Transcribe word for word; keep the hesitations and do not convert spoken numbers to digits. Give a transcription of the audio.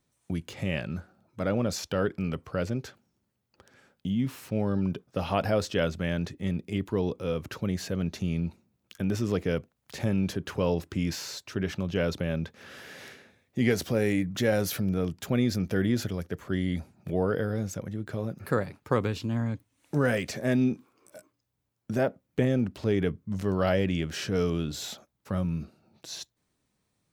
we can, but I want to start in the present. You formed the Hot House Jazz Band in April of twenty seventeen, and this is like a ten to twelve piece traditional jazz band. You guys play jazz from the twenties and thirties, sort of like the pre-war era, is that what you would call it? Correct, Prohibition era. Right, and that band played a variety of shows from